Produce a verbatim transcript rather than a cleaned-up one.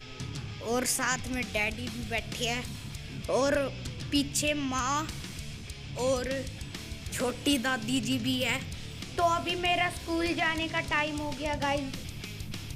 और साथ में डैडी भी बैठे हैं और पीछे माँ और छोटी दादी जी भी है। तो अभी मेरा स्कूल जाने का टाइम हो गया गाइस।